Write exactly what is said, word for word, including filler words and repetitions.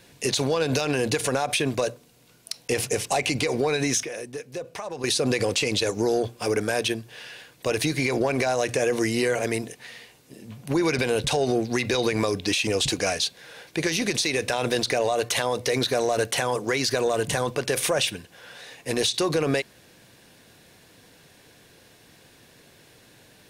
it's a one and done and a different option, but if if I could get one of these guys, they're probably someday going to change that rule, I would imagine. But if you could get one guy like that every year, I mean, we would have been in a total rebuilding mode this year, those two guys. Because you can see that Donovan's got a lot of talent, Deng's got a lot of talent, Ray's got a lot of talent, but they're freshmen. And they're still going to make